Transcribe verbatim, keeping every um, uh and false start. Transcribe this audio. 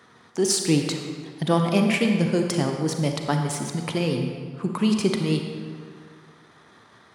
the street, and on entering the hotel was met by Missus McLean, who greeted me.